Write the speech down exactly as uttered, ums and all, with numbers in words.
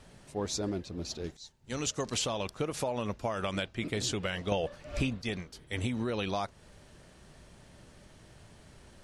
force them into mistakes. Jonas Korpisalo could have fallen apart on that P K Subban goal. He didn't, and he really locked